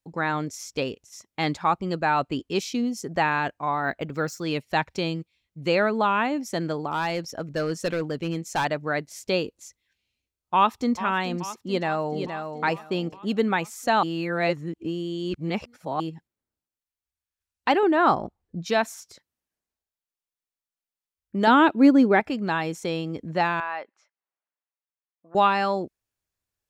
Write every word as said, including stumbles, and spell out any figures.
battleground states and talking about the issues that are adversely affecting their lives and the lives of those that are living inside of red states. Oftentimes, often, often, you know, you know, I think even myself, I don't know, just not really recognizing that while